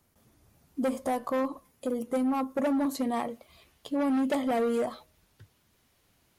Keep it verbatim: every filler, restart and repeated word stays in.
Destacó el tema promocional "Que bonita es la vida".